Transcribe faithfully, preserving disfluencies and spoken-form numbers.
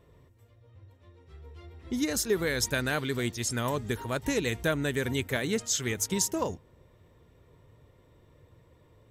Если вы останавливаетесь на отдых в отеле, там наверняка есть шведский стол.